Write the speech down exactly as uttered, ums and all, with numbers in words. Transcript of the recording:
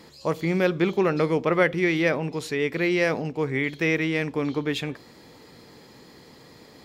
और फीमेल बिल्कुल अंडों के ऊपर बैठी हुई है, उनको सेक रही है, उनको हीट दे रही है, इनको इनक्यूबेशन